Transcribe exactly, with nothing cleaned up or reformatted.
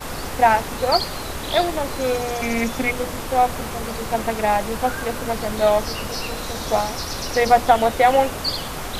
pratico. È uno che prende tutto a centocinquanta gradi, infatti io sto facendo questo percorso qua, dove facciamo sia molto